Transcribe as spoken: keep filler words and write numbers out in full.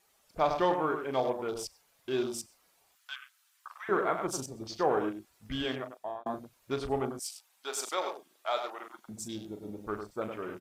passed over in all of this is a clear emphasis of the story being on this woman's disability, as it would have been conceived of in the first century.